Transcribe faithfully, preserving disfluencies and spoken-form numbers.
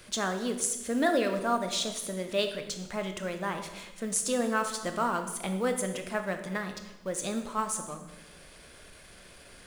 Agile youths, familiar with all the shifts of the vagrant and predatory life, from stealing off to the bogs and woods under cover of the night, was impossible.